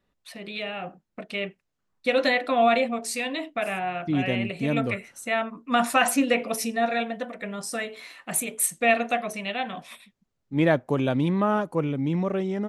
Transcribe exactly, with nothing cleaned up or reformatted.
Sería porque quiero tener como varias opciones para, Sí, te para elegir lo entiendo. que sea más fácil de cocinar realmente, porque no soy así experta cocinera, no. Mira, con la misma, con el mismo relleno